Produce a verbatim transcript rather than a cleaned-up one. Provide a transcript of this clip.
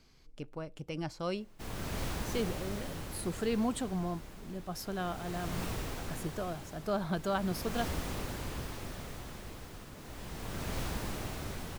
que, puede, que tengas hoy? Sí, eh, sufrí mucho, como le pasó la, a, la, a casi todas, a todas, a todas nosotras.